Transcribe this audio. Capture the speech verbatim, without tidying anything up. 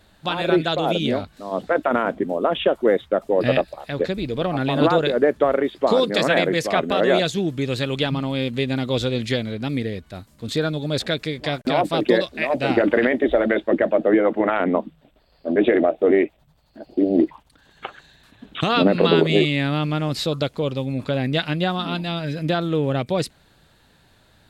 Va era andato via. No, aspetta un attimo, lascia questa cosa eh, da parte. Eh, ho capito, però un allenatore ha detto al risparmio. Conte sarebbe scappato ragazzi. via subito se lo chiamano e vede una cosa del genere. Dammi retta. Considerando come sca- che, che no, ha fatto perché, eh, no, perché altrimenti sarebbe scappato via dopo un anno. Invece è rimasto lì. Quindi mamma mia, mamma non sono d'accordo comunque, dai, andiamo, andiamo, andiamo allora, poi